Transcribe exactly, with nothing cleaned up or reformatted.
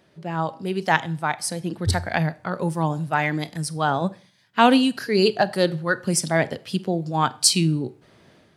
about maybe that environment. So I think we're talking our, our overall environment as well. How do you create a good workplace environment that people want to